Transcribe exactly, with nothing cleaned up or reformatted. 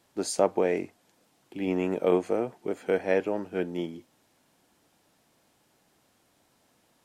the subway, leaning over with her head on her knee.